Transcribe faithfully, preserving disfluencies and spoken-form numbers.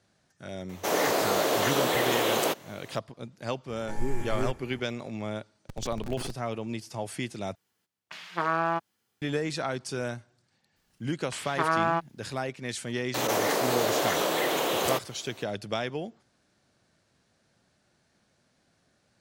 Um, ik ga Ruben proberen. Uh, ik ga helpen, jou helpen, Ruben, om uh, ons aan de belofte te houden om niet het half vier te laten. Jullie lezen uit uh, Lucas vijftien, de gelijkenis van Jezus over het verloren schaap. Een prachtig stukje uit de Bijbel.